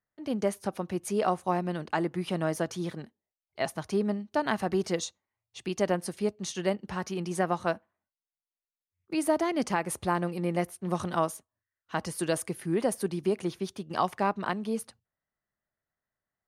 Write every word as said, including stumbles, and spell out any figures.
Den Desktop vom P C aufräumen und alle Bücher neu sortieren. Erst nach Themen, dann alphabetisch. Später dann zur vierten Studentenparty in dieser Woche. Wie sah deine Tagesplanung in den letzten Wochen aus? Hattest du das Gefühl, dass du die wirklich wichtigen Aufgaben angehst?